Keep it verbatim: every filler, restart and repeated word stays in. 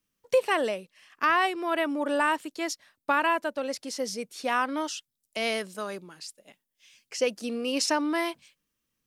Τι θα λέει? Άι μωρέ μουρλάθηκες, παράτα το λες κι είσαι ζητιάνος. Εδώ είμαστε. Ξεκινήσαμε